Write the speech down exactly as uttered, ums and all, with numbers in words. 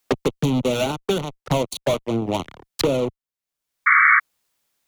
the team thereafter have called sparkling wine. So